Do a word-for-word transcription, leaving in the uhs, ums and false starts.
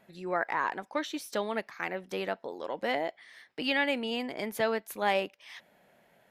you are at. And of course you still want to kind of date up a little bit, but you know what I mean? And so it's like